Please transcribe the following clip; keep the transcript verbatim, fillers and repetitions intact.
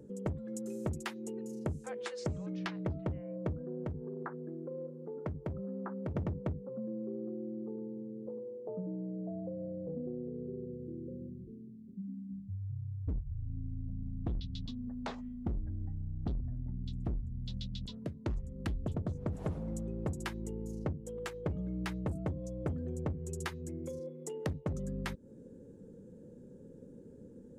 Purchase your track today.